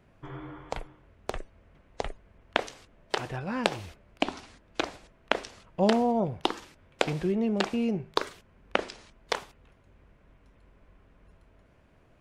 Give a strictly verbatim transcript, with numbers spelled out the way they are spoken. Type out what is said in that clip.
Ada lagi. Oh, pintu ini mungkin.